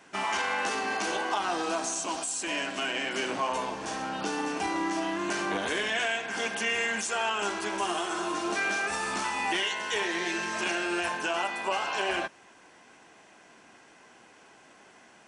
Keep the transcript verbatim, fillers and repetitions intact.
Och alla som ser mig vill ha en sjutusen man. Det är inte lätt att vara